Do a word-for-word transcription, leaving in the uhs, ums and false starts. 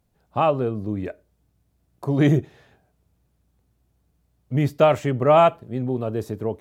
Алілуя! Коли мій старший брат, він був на десять років